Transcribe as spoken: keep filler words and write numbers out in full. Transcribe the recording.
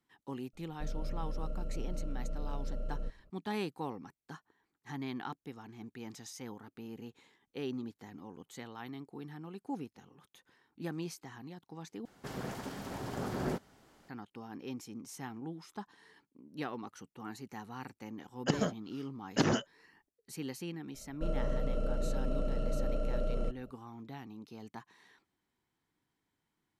Oli tilaisuus lausua kaksi ensimmäistä lausetta, mutta ei kolmatta. Hänen appivanhempiensa seurapiiri ei nimittäin ollut sellainen kuin hän oli kuvitellut, ja mistä hän jatkuvasti sanottuaan ensin Saint-Lousta ja omaksuttuaan sitä varten Robertin ilmaisun, sillä siinä missä minä hänen kanssaan jutellessani käytin Le Grand Danin kieltä,